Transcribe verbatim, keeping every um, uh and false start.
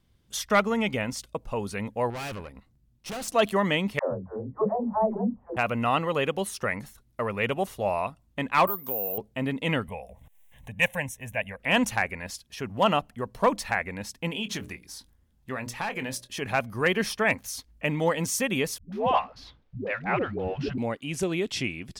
Struggling against, opposing, or rivaling. Just like your main character, your antagonists have a non-relatable strength, a relatable flaw, an outer goal, and an inner goal. The difference is that your antagonist should one-up your protagonist in each of these. Your antagonist should have greater strengths and more insidious flaws. Their outer goal should be more easily achieved,